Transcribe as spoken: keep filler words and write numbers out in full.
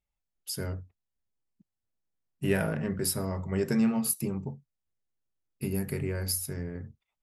O sea, ella empezaba, como ya teníamos tiempo, ella quería este,